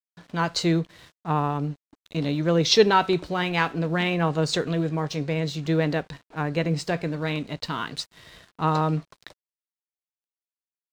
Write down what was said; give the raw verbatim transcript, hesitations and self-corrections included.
not to, um, you know, you really should not be playing out in the rain, although certainly with marching bands, you do end up uh, getting stuck in the rain at times. Um,